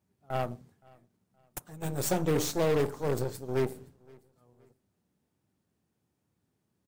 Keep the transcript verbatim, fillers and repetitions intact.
Um, and then the sundew slowly closes the leaf.